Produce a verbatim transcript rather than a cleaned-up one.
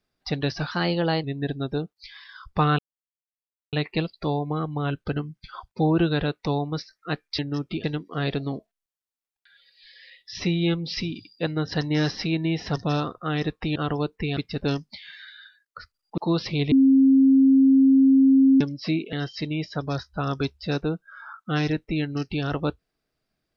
അച്ഛൻ്റെ സഹായികളായി നിന്നിരുന്നത് പാലയ്ക്കൽ തോമ മാൽപ്പനും പോരുകര തോമസ് അച്ചന്നൂറ്റിനും ആയിരുന്നു. സി എം സി എന്ന സന്യാസിനി സഭ ആയിരത്തി അറുപത്തി ആരംഭിച്ചത് സി എം സി സഭ സ്ഥാപിച്ചത് ആയിരത്തി എണ്ണൂറ്റി അറുപത്തി